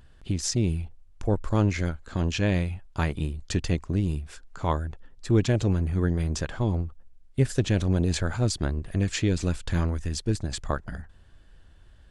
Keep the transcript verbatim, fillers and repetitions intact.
Ici, pour prendre congé, that is, to take leave, card, to a gentleman who remains at home, if the gentleman is her husband and if she has left town with his business partner.